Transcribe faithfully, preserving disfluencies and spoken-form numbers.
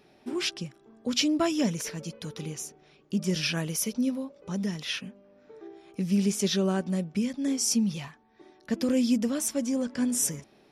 Девушки очень боялись ходить в тот лес и держались от него подальше. В Виллисе жила одна бедная семья, которая едва сводила концы